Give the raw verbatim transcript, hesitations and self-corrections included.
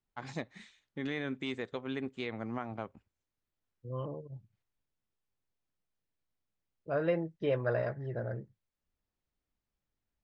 เล่นดนตรีเสร็จก็ไปเล่นเกมกันบ้างครับอ๋อแล้วเล่นเกมอะไรครับพี่ตอนนั้น